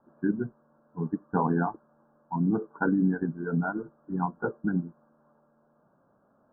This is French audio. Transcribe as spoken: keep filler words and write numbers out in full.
Sud, au Victoria, en Australie-Méridionale et en Tasmanie.